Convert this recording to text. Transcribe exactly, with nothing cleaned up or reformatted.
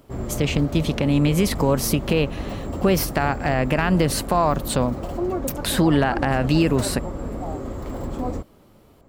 Scientifiche nei mesi scorsi che questo eh, grande sforzo sul eh, virus